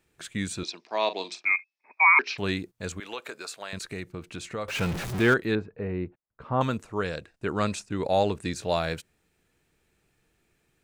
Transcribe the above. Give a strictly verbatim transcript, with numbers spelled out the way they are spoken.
excuses and problems. Actually, as we look at this landscape of destruction, there is a common thread that runs through all of these lives.